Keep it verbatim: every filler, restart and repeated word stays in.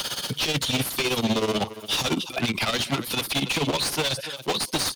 future? Do you feel more hope and encouragement for the future? What's the what's the